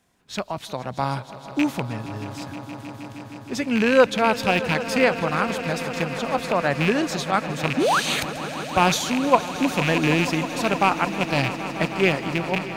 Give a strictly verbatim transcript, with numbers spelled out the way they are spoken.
så opstår der bare uformel ledelse. Hvis ikke en leder tør at træde karakter på en arbejdsplads for eksempel, så opstår der et ledelsesvakuum, som bare suger uformel ledelse ind, så er der bare andre, der agerer i det rum.